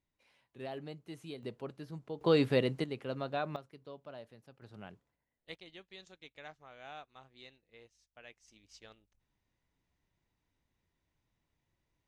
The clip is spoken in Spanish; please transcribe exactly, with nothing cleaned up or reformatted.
Realmente sí, el deporte es un poco diferente el de Krav Maga, más que todo para defensa personal. Es que yo pienso que Krav Maga más bien es para exhibición.